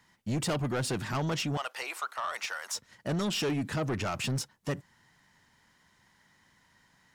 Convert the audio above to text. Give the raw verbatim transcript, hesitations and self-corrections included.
You tell Progressive how much you want to pay for car insurance, and they'll show you coverage options that